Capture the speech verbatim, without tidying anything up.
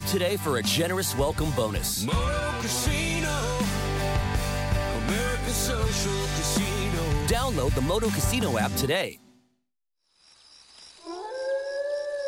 today for a generous welcome bonus. Moto Casino, American Social Casino. Download the Moto Casino app today.